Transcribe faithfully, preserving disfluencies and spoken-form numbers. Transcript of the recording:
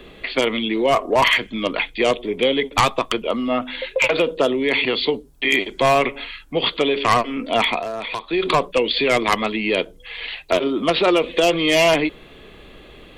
أكثر من لواء واحد من الاحتياط. لذلك أعتقد أن هذا التلويح يصب في إطار مختلف عن حقيقة توسيع العمليات. المسألة الثانية هي